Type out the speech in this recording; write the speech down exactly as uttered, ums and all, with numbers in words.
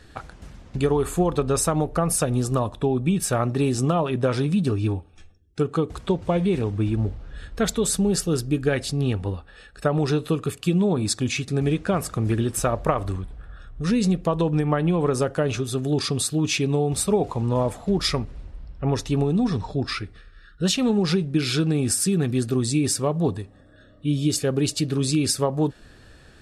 Герой форта до самого конца не знал, кто убийца, а Андрей знал и даже видел его. Только кто поверил бы ему? Так что смысла сбегать не было. К тому же это только в кино и исключительно американском беглеца оправдывают. В жизни подобные маневры заканчиваются в лучшем случае новым сроком, ну а в худшем... А может, ему и нужен худший? Зачем ему жить без жены и сына, без друзей и свободы? И если обрести друзей и свободу...